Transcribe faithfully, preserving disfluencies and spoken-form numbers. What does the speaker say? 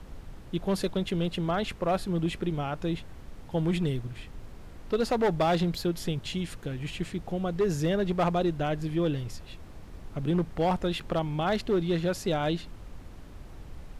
e consequentemente mais próximo dos primatas, como os negros. Toda essa bobagem pseudocientífica justificou uma dezena de barbaridades e violências, abrindo portas para mais teorias raciais